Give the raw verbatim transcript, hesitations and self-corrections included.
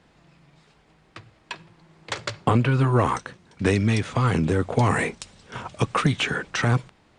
Under the rock, they may find their quarry, a creature trapped